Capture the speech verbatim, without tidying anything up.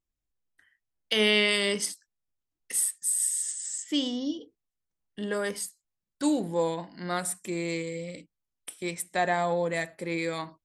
Eh, s- s- sí, lo estuvo más que, que estar ahora, creo.